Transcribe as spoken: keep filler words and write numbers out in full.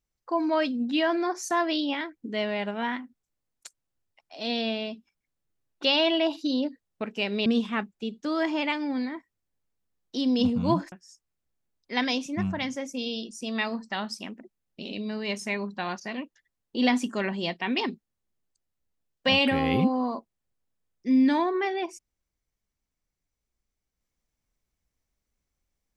Como yo no sabía de verdad eh, qué elegir, porque mi- mis aptitudes eran unas y mis Ujú, gustos. La medicina mm, forense sí, sí me ha gustado siempre, y me hubiese gustado hacerlo, y la psicología también, ok. pero no me